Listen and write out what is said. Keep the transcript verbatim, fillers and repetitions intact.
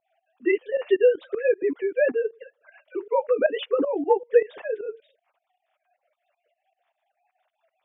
These incidents could have been prevented through proper management of workplace hazards.